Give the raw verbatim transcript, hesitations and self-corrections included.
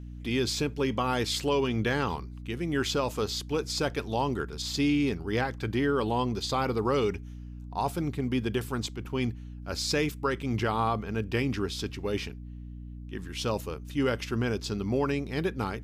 D is simply by slowing down, giving yourself a split second longer to see and react to deer along the side of the road often can be the difference between a safe braking job and a dangerous situation. Give yourself a few extra minutes in the morning and at night